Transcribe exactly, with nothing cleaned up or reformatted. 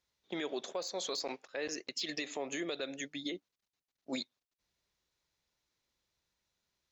Numéro trois cent soixante-treize, est-il défendu, madame Dubié ? Oui.